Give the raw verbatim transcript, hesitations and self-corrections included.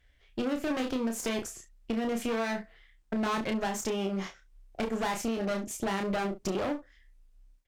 even if you're making mistakes, even if you're not investing exactly in a slam dunk deal,